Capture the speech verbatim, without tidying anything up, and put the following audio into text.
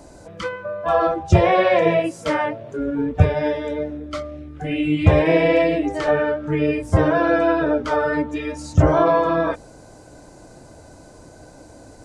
of Jason Prudent, Creator, Preserver, Destroyer.